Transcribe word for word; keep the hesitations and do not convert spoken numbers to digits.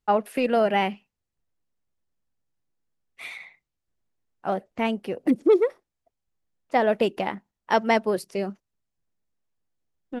Out feel हो रहा है। ओ थैंक यू। चलो ठीक है। अब मैं पूछती हूँ।